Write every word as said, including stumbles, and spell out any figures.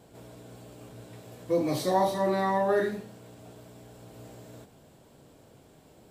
Put my sauce on there already.